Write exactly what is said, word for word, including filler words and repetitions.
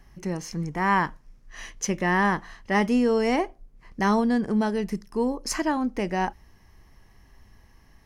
되었습니다. 제가 라디오에 나오는 음악을 듣고 살아온 때가